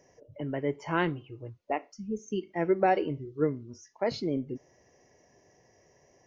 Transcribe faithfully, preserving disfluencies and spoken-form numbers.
And by the time he went back to his seat, everybody in the room was questioning the